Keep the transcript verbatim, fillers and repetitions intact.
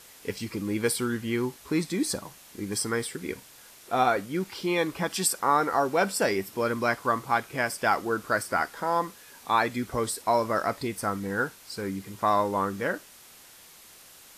If you can leave us a review, please do so. Leave us a nice review. Uh, you can catch us on our website. It's blood and black rum podcast dot wordpress dot com. I do post all of our updates on there, so you can follow along there.